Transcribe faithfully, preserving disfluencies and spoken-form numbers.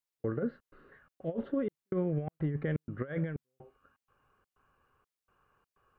folders. Also, if you want, you can drag and drop